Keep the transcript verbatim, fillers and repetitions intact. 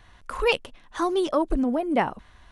Quick, help me open the window.